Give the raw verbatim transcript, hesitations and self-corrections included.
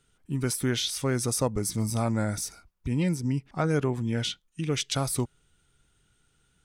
Inwestujesz swoje zasoby związane z pieniędzmi, ale również ilość czasu,